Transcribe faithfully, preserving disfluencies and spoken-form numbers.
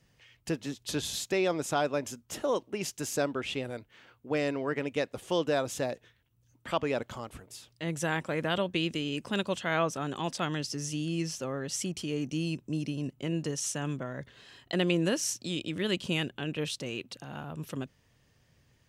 to just to stay on the sidelines until at least December, Shannon, when we're going to get the full data set, probably at a conference. Exactly. That'll be the Clinical Trials on Alzheimer's Disease, or C T A D, meeting in December. And I mean, this, you, you really can't understate um, from a